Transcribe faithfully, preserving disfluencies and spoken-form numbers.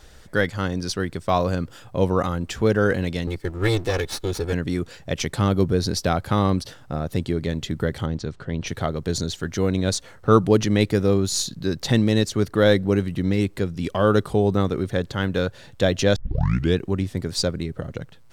Greg Hines is where you can follow him over on Twitter. And again, you could read that exclusive interview at chicago business dot com. Uh, thank you again to Greg Hines of Crain Chicago Business for joining us. Herb, what'd you make of those the ten minutes with Greg? What did you make of the article now that we've had time to digest it? What do you think of the seventy-eight Project?